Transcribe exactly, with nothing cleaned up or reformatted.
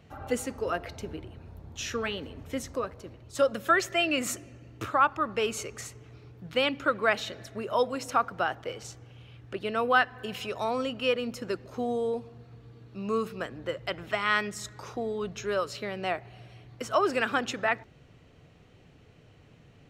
Physical activity, training, physical activity. So the first thing is proper basics, then progressions. We always talk about this. But you know what? If you only get into the cool movement, the advanced cool drills here and there, it's always gonna hunt you back.